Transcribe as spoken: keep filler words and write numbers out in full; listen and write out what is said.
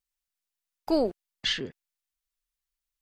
故事